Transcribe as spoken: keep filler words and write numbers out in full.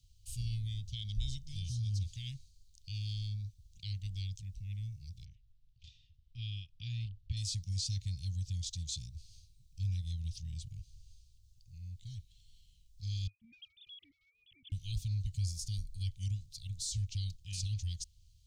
for when we were playing the music, though, yeah. So that's okay. Um, I'll give that a three point oh all day. Uh, I basically second everything Steve said, and I gave it a three as well. Okay. Uh, often, because it's not like you don't, I don't search out yeah. soundtracks.